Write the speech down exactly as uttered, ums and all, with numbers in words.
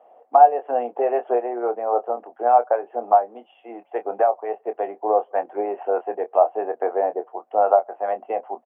mai ales în interesul elevilor din învățământul primar, care sunt mai mici și se gândeau că este periculos pentru ei să se deplaseze pe vreme de furtună dacă se menține furtună.